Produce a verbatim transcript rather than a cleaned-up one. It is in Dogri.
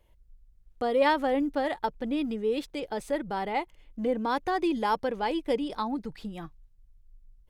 पर्यावरण पर अपने निवेश दे असर बारै निर्माता दी लापरवाही करी अऊं दुखी आं।